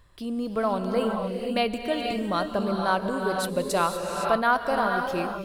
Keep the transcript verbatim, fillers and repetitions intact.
ਯਕੀਨੀ ਬਣਾਉਣ ਲਈ ਮੈਡੀਕਲ ਟੀਮਾਂ ਤਮਿਲਨਾਡੂ ਵਿੱਚ ਬਚਾਅ ਪਨਾਹ ਘਰਾਂ ਵਿਖੇ